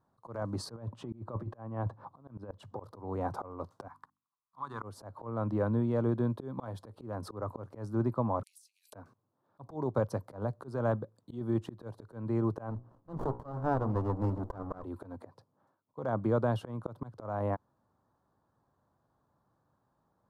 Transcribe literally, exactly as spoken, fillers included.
korábbi szövetségi kapitányát, a nemzet sportolóját hallották. A Magyarország-Hollandia női elődöntő ma este kilenc órakor kezdődik a Margit-szigeten. A pólópercekkel legközelebb, jövő csütörtökön délután, nem sokkal háromnegyed négy után várjuk Önöket. Korábbi adásainkat megtalálják